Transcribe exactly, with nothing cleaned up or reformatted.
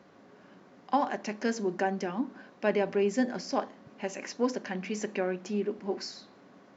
All attackers were gunned down, but their brazen assault has exposed the country's security loopholes.